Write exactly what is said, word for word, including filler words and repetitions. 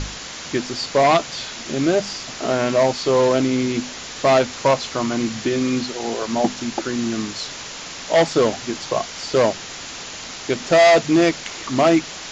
gets a spot in this, and also any five plus from any bins or multi-premiums also get spots. So, got Todd, Nick, Mike,